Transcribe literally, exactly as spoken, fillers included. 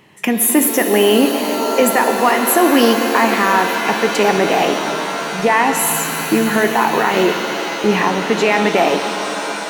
consistently is that once a week I have a pajama day. Yes, you heard that right. We have a pajama day.